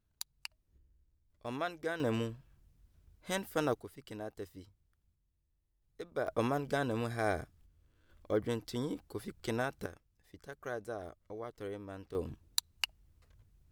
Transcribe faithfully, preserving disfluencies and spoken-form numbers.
Ɔman Ghana mu, hemfa na Kofi Kinata fi? Eba ɔman Ghana mu ha a, ɔdwontonyi Kofi Kinata fi takoradi a ɔwɔ atɔre mantam.